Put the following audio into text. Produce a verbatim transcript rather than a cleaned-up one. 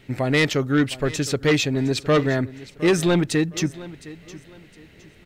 Financial Group's participation in this program is limited to